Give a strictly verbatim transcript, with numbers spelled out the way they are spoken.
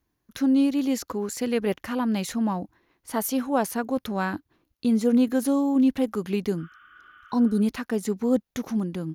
सावथुननि रिलिजखौ सेलेब्रेट खालामनाय समाव सासे हौवासा गथ'आ इनजुरनि गोजौनिफ्राय गोग्लैदों। आं बिनि थाखाय जोबोद दुखु मोनदों।